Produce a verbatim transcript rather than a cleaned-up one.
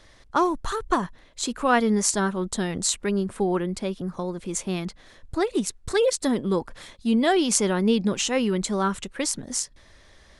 "Oh, Papa!" she cried in a startled tone, springing forward and taking hold of his hand. "Please, please don't look. You know you said I need not show you until after Christmas."